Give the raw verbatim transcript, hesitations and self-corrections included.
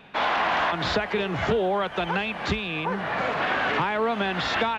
On second and four at the nineteen, Hiram and Scott